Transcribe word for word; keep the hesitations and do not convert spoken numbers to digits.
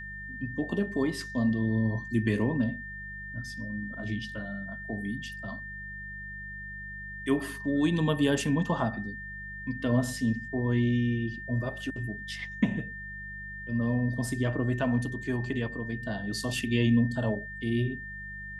um pouco depois, quando liberou, né, assim, a gente da Covid e tal, eu fui numa viagem muito rápida. Então, assim, foi um vapt-vupt. Eu não consegui aproveitar muito do que eu queria aproveitar. Eu só cheguei aí num karaokê,